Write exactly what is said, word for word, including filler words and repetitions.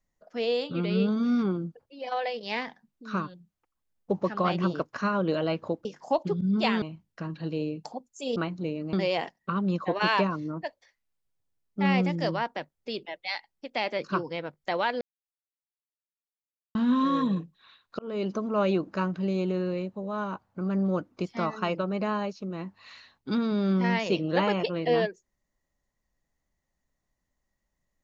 เพลงอือยู่ในมคนเดียวอะไรอย่างเงี้ยอืค่ะมอุปกทำไงดีรณ์ทำกับข้าวหรืออะไรครบครบอืทุกอมย่างกลางทะเลครบจริงไหมหรือยังไงเลยอ่ะอ้าวมีคแต่ว่ารบทุกอย่างเนาะถ้าอืใช่ถ้าเกิดว่าแบมบติดแบบเนี้ยพี่แต่จะอยู่ไงค่ะแบบแต่ว่าอ่เออาก็เลยต้องลอยอยู่กลางทะเลเลยเพราะว่าน้ำมันหมดติดใช่ต่อใครก็ไม่ได้ใช่ไหมอืมใช่สิ่งแรแล้วมันพี่เออกเลยนะ